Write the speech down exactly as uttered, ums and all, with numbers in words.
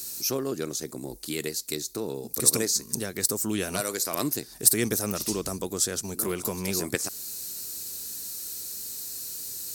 solo, yo no sé cómo quieres que esto progrese. Que esto, ya, que esto fluya, ¿no? Claro, que esto avance. Estoy empezando, Arturo, tampoco seas muy cruel no, conmigo.